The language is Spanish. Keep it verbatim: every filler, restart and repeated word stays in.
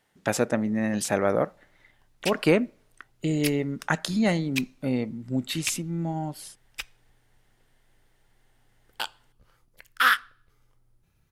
pasa también en El Salvador, porque eh, aquí hay eh, muchísimos